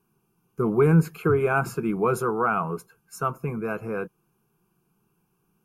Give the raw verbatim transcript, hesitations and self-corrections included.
The wind's curiosity was aroused, something that had